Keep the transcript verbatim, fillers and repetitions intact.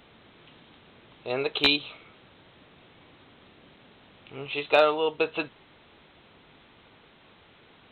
and the key. And she's got her little bits of